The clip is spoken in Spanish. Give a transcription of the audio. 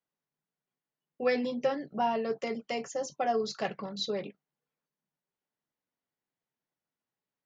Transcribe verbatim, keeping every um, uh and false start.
Wellington va al Hotel Texas para buscar consuelo.